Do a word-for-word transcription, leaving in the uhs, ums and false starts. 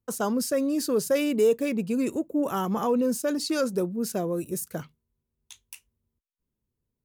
a samu sanyi sosai da ya kai digiri uku a ma'aunin Celsius da busawar iska.